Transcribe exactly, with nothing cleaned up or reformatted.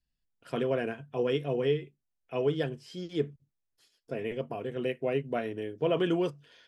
เขาเรียกว่าอะไรนะเอาไว้เอาไว้เอาไว้ยังชีพใส่ในกระเป๋าเล็กๆไว้อีกใบหนึ่งเพราะเราไม่รู้ว่า